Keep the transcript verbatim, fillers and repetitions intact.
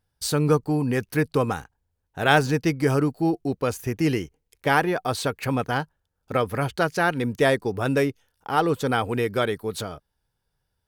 सङ्घको नेतृत्वमा राजनीतिज्ञहरूको उपस्थितिले कार्य असक्षमता र भ्रष्टाचार निम्त्याएको भन्दै आलोचना हुने गरेको छ।